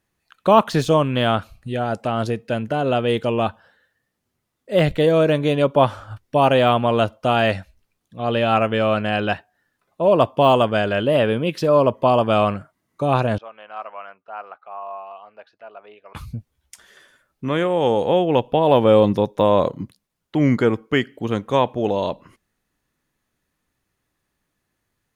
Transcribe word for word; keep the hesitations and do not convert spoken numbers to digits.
Kaksi sonnia jaetaan sitten tällä viikolla ehkä joidenkin jopa parjaamalle tai aliarvioineelle. Olla palveelle. Leevi, miksi olla palve on kahden sonnin arvoinen tällä, ka- anteeksi, tällä viikolla? No joo, Oula Palve on tota, tunkenut pikkusen kapulaa